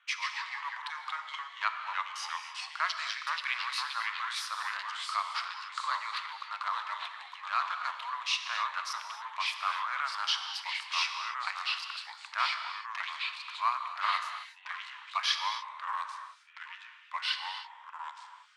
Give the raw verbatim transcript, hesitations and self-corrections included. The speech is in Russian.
Человек не работает как я понял. Каждый житель приносит на вынос с собой один камушек, кладешь его к ногам кандидата, которого считает достойным поста мэра нашего будущего. Один, два, три, два, раз. Пошла, раз. Пошла, раз.